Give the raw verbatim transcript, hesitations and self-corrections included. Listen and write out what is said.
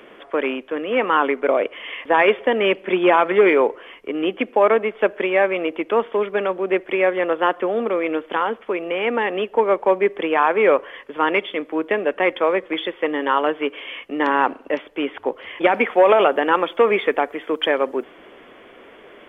i to nije mali broj, zaista ne prijavljuju, niti porodica prijavi, niti to službeno bude prijavljeno. Znate, umru u inostranstvu i nema nikoga ko bi prijavio zvaničnim putem da taj čovek više se ne nalazi na spisku. Ja bih voljela da nama što više takvih slučajeva bude.